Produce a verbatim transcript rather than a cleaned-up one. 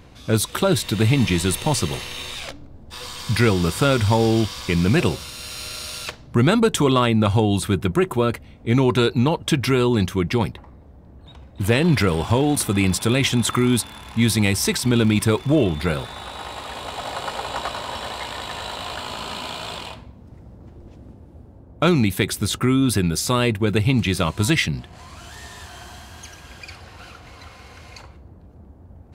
as close to the hinges as possible. Drill the third hole in the middle. Remember to align the holes with the brickwork in order not to drill into a joint. Then drill holes for the installation screws using a six millimeter wall drill. Only fix the screws in the side where the hinges are positioned.